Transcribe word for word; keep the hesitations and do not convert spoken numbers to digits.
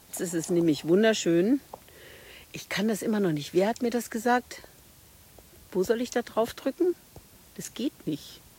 Jetzt ist es nämlich wunderschön. Ich kann das immer noch nicht. Wer hat mir das gesagt? Wo soll ich da drauf drücken? Das geht nicht.